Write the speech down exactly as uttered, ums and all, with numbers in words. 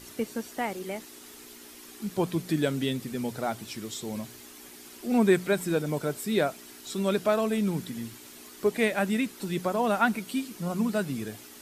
Spesso sterile? Un po' tutti gli ambienti democratici lo sono. Uno dei prezzi della democrazia sono le parole inutili, poiché ha diritto di parola anche chi non ha nulla da dire.